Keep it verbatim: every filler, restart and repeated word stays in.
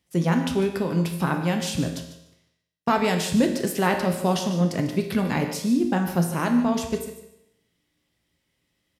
Jan Tulke und Fabian Schmidt. Fabian Schmidt ist Leiter Forschung und Entwicklung I T beim Fassadenbau speziell.